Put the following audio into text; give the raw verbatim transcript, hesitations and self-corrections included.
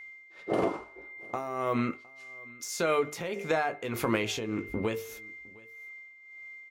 Um, so take that information with